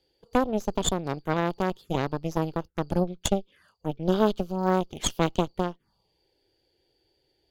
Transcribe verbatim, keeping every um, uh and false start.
Természetesen nem találták, hiába bizonygatta Brumcsi, hogy nagy volt és fekete.